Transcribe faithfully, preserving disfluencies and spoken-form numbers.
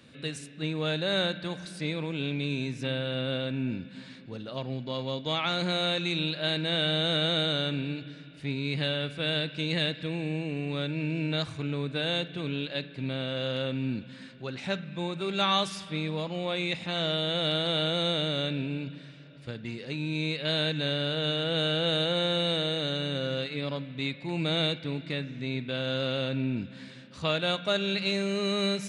القسط ولا تخسروا الميزان والأرض وضعها للأنام فيها فاكهة والنخل ذات الأكمام والحب ذو العصف والريحان فبأي آلاء ربكما تكذبان خلق الإنسان